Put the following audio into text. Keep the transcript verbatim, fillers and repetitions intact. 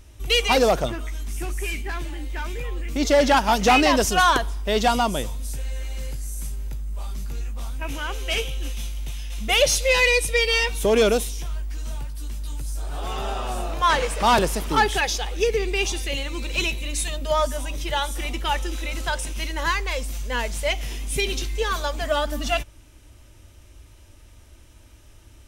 Nedir? Hadi bakalım. Çok, çok heyecanlıyım. Canlı Hiç heyecan, canlı yayındasınız. Heyecanlanmayın. Tamam, beş. Beş mi öğretmenim? Soruyoruz. Maalesef. Maalesef değil. Arkadaşlar yedi bin beş yüz T L'nin bugün elektrik, suyun, doğalgazın, kiran, kredi kartın, kredi taksitlerin her neyse seni ciddi anlamda rahatlatacak